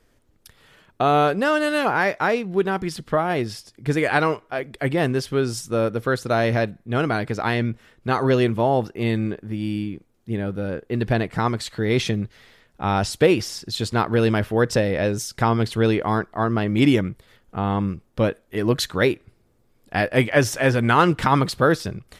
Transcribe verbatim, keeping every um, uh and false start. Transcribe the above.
Uh, no, no, no. I, I would not be surprised because I don't. I, again, this was the the first that I had known about it because I am not really involved in the you know the independent comics creation uh, space. It's just not really my forte, as comics really aren't aren't my medium. Um, but it looks great as as a non-comics person.